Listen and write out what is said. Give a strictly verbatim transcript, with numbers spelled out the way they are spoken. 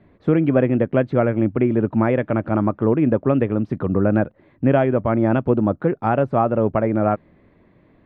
சுருங்கி வருகின்ற கிளர்ச்சியாளர்களின் பிடியில் இருக்கும் ஆயிரக்கணக்கான மக்களோடு இந்த குழந்தைகளும் சிக்கொண்டுள்ளனர். நிராயுத பாணியான பொதுமக்கள் அரசு ஆதரவு படையினரால்